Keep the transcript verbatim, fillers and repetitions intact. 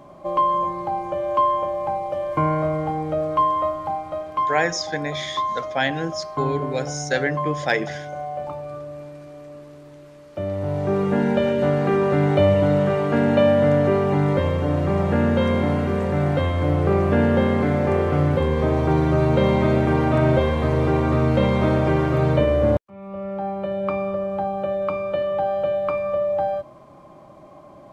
Prize finish, the final score was seven to five.